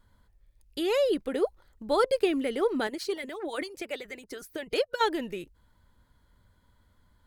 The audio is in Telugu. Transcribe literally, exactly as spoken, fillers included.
ఏఐ ఇప్పుడు బోర్డు గేమ్లలో మనుషులను ఓడించగలదని చూస్తుంటే బాగుంది.